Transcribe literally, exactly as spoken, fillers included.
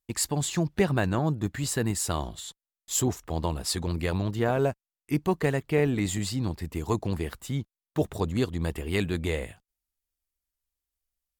expansion permanente depuis sa naissance, sauf pendant la Seconde Guerre mondiale, époque à laquelle les usines ont été reconverties pour produire du matériel de guerre.